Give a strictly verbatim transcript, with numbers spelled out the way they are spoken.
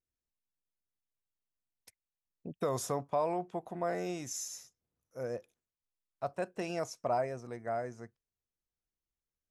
Então, São Paulo é um pouco mais. é, Até tem as praias legais aqui,